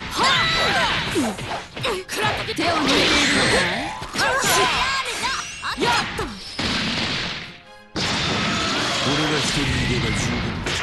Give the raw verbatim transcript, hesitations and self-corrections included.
手を抜いているのかい？やっと俺が一人いれば十分。